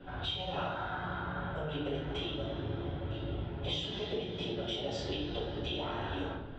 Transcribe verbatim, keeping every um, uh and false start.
C'era un librettino e sul librettino c'era scritto diario.